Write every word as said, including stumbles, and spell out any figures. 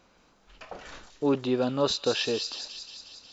у девяносто шесть